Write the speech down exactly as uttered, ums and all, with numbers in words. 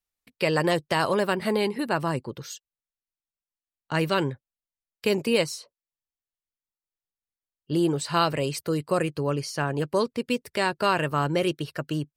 Kellä näyttää olevan häneen hyvä vaikutus. Aivan, kenties. Linus Haavre istui korituolissaan ja poltti pitkää kaarevaa meripihkapiippua